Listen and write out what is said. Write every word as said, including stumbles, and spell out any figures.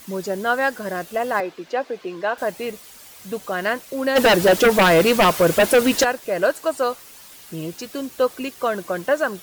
म्हज्या नव्या घरांतल्या लायटीच्या फिटिंगाखातीर दुकानान उण्या दर्ज्याच्यो वायरी वापरपाचो विचार केलोच कसो हें चिंतून तकली कणकणटा सामकी.